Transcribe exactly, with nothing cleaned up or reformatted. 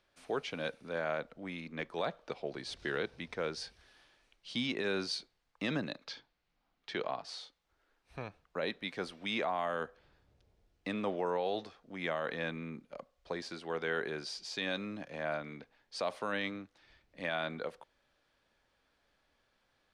fortunate that we neglect the Holy Spirit because he is immanent to us, hmm. right? Because we are in the world, we are in places where there is sin and suffering, and of